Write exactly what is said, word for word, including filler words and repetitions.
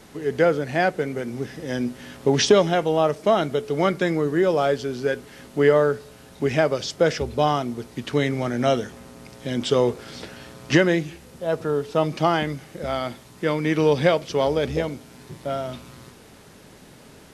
It doesn't happen, but we, and but we still have a lot of fun. But the one thing we realize is that we are we have a special bond with, between one another. And so, Jimmy, after some time, uh, you know, need a little help. So I'll let him. Uh,